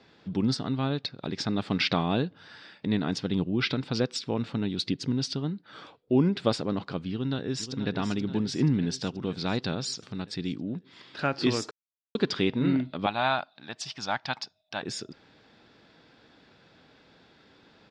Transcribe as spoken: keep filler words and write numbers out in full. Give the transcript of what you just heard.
Bundesanwalt Alexander von Stahl in den einstweiligen Ruhestand versetzt worden von der Justizministerin. Und was aber noch gravierender ist, der damalige Bundesinnenminister Rudolf Seiters von der C D U ist zurückgetreten, mhm. weil er letztlich gesagt hat, da ist